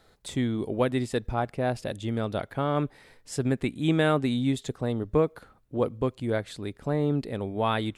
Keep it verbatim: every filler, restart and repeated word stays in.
to what did he said podcast at gmail dot com. Submit the email that you used to claim your book, what book you actually claimed, and why you